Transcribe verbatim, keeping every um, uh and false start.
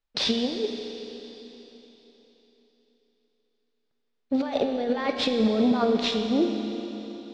chín. Vậy mười ba trừ bốn bằng chín.